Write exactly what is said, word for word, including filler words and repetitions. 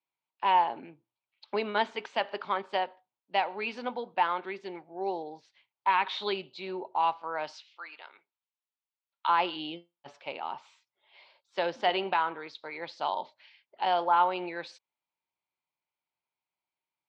um, we must accept the concept that reasonable boundaries and rules actually do offer us freedom, that is less chaos. So setting boundaries for yourself, allowing your